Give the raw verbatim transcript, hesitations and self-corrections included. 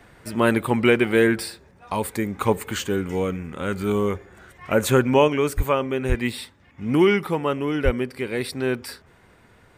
ist meine komplette Welt auf den Kopf gestellt worden. Also, als ich heute Morgen losgefahren bin, hätte ich null Komma null damit gerechnet,